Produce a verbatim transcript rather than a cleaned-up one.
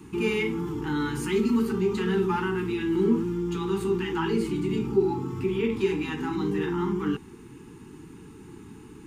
के सईदी मुस्तफीद चैनल बारह रबी अल-नूर चौदह सौ तैंतालीस हिजरी को क्रिएट किया गया था मंदिर आम पर।